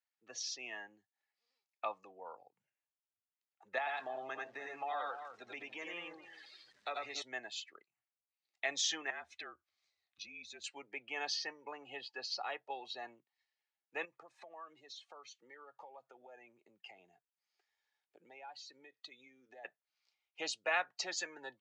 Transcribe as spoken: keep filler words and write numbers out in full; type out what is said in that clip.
the sin of the world. That moment then marked the beginning of his ministry. And soon after, Jesus would begin assembling his disciples and then perform his first miracle at the wedding in Cana. But may I submit to you that his baptism in the